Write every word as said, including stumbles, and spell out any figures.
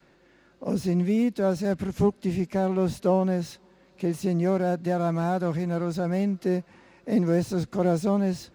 Os invito a hacer fructificar los dones que el Señor ha derramado generosamente en vuestros corazones